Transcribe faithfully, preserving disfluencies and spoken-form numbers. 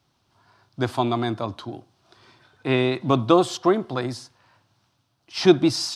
the fundamental tool. Uh, but those screenplays should be